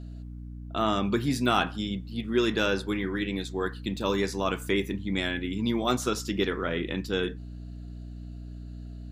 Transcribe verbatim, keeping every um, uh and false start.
Um, but he's not. He he really does, when you're reading his work, you can tell he has a lot of faith in humanity, and he wants us to get it right and to